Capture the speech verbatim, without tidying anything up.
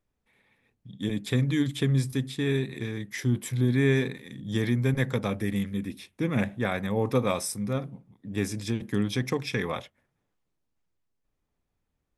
E, kendi ülkemizdeki e, kültürleri yerinde ne kadar deneyimledik, değil mi? Yani orada da aslında gezilecek, görülecek çok şey var.